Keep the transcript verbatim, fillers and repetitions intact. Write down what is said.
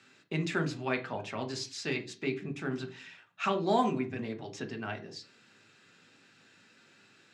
in terms of white culture. I'll just say, speak in terms of how long we've been able to deny this.